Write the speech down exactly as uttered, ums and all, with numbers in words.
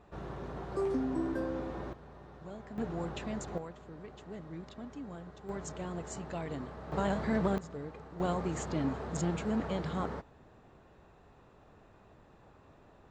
Welcome aboard Transport for Richwind Route twenty-one towards Galaxy Garden, via Hermannsburg, Welbeeston, Zentrum and Hop.